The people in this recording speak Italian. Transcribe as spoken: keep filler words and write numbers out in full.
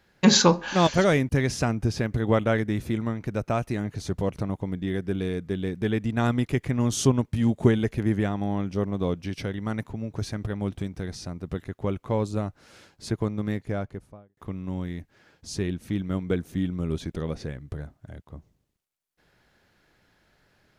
penso. No, però è interessante sempre guardare dei film anche datati, anche se portano, come dire, delle, delle- delle dinamiche che non sono più quelle che viviamo al giorno d'oggi, cioè rimane comunque sempre molto interessante perché qualcosa, secondo me, che ha a che fare con noi, se il film è un bel film, lo si trova sempre, ecco.